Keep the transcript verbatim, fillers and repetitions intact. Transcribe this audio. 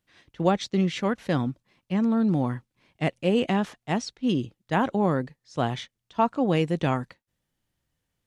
To watch the new short film and learn more at afsp.org slash talkawaythedark.